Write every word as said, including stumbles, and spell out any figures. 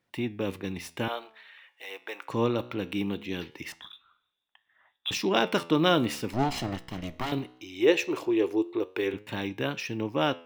עתיד באפגניסטן בין כל הפלגים הג'יהאדיסטיים. בשורה התחתונה אני סבור שלטליבן יש מחויבות כלפי אל-קאעידה שנובעת